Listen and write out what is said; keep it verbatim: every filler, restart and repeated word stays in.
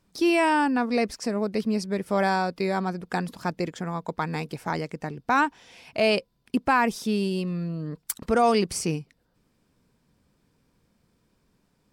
οικία, να βλέπεις, ξέρω εγώ, ότι έχει μια συμπεριφορά ότι άμα δεν του κάνεις το χατήρι, ξέρω εγώ, κοπανάει κεφάλια κτλ. Ε, υπάρχει πρόληψη